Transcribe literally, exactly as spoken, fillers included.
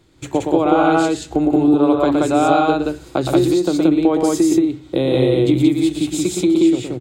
corporais, como gordura localizada, às vezes também pode ser é, diversification,